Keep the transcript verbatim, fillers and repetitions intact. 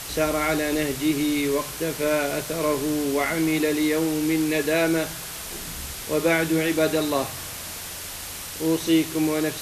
سار على نهجه واقتفى أثره وعمل ليوم الندامة. وبعد عباد الله، أوصيكم ونفسي